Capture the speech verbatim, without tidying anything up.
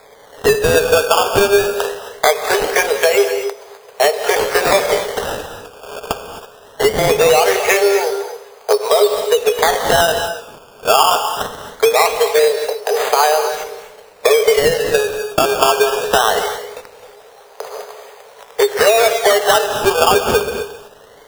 the doctrine of Christian faith and Christian ethics. It is the origin of most of the culture, art, philosophy, and science, both years of modern time. If there was up to ultimate